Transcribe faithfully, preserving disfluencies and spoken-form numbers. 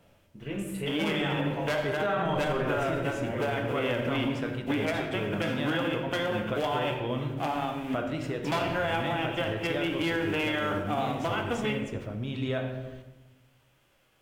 Dream Team. Estábamos sobre las siete cincuenta, estábamos muy cerquita de las ocho de la mañana, con Patricia Tziganer, Ciencia, Familia.